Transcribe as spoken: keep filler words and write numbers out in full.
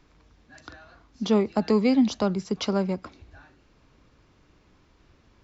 джой а ты уверен что алиса человек